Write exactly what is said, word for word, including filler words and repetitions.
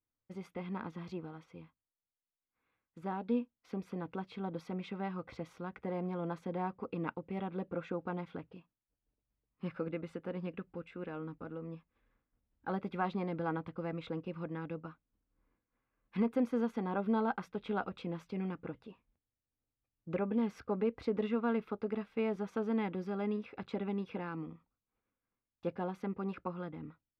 mezi stehna a zahřívala si je. Zády jsem se natlačila do semišového křesla, které mělo na sedáku i na opěradle prošoupané fleky. Jako kdyby se tady někdo počůral, napadlo mě. Ale teď vážně nebyla na takové myšlenky vhodná doba. Hned jsem se zase narovnala a stočila oči na stěnu naproti. Drobné skoby přidržovaly fotografie zasazené do zelených a červených rámů. Těkala jsem po nich pohledem.